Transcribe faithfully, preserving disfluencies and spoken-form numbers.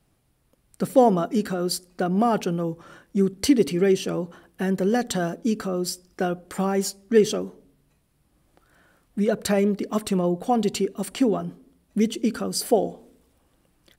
The former equals the marginal utility ratio, and the latter equals the price ratio. We obtain the optimal quantity of Q one, which equals four.